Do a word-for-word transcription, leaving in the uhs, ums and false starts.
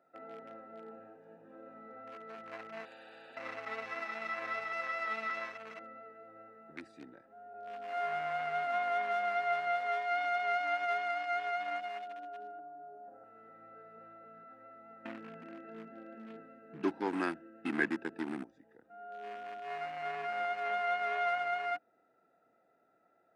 Visine. Duhovna i meditativna muzika.